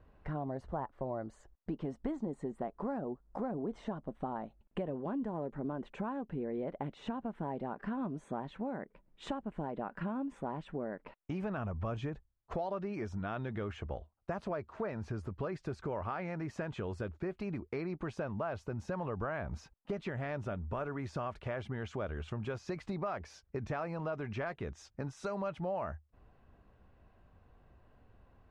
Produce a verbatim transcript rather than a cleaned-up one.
commerce platforms. Because businesses that grow, grow with Shopify. Get a one dollar per month trial period at shopify.com slash work. Shopify.com slash work. Even on a budget, quality is non-negotiable. That's why Quince is the place to score high-end essentials at fifty to eighty percent less than similar brands. Get your hands on buttery soft cashmere sweaters from just sixty bucks, Italian leather jackets, and so much more.